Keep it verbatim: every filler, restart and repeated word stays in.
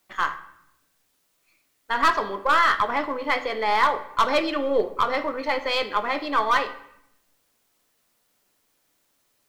ค่ะแล้วถ้าสมมุติว่าเอาไปให้คุณวิชัยเซ็นแล้วเอาไปให้พี่ดูเอาไปให้คุณวิชัยเซ็นเอาไปให้พี่น้อย